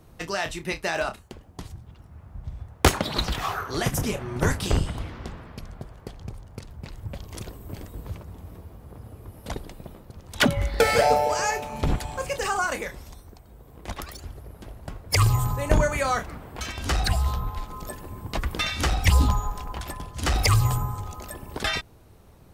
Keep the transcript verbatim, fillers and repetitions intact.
I'm glad you picked that up. Let's get murky. The flag? Let's get the hell out of here. They know where we are.